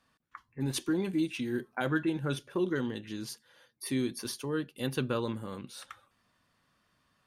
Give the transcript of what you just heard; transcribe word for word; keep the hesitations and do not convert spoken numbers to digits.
In the spring of each year, Aberdeen hosts pilgrimages to its historic antebellum homes.